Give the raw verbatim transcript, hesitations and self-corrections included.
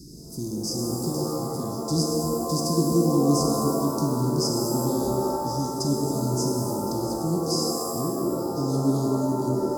Okay, so okay, okay. Just, just to give you more listeners for up to the episode, we got a hot take on some of the death grips, right? And then we got one about